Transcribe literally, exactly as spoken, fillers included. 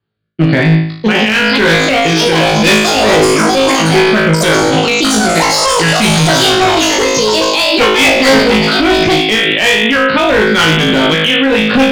Okay. My address is in this phone. Your teaching address. So it really could be, and your color is not even done. Like, it really could